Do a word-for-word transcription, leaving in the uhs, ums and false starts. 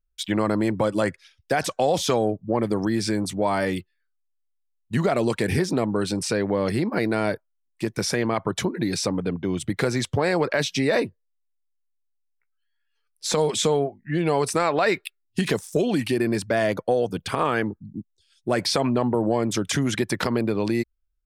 You know what I mean? But like, that's also one of the reasons why you got to look at his numbers and say, well, he might not get the same opportunity as some of them dudes because he's playing with S G A. So, so you know, it's not like he can fully get in his bag all the time like some number ones or twos get to come into the league.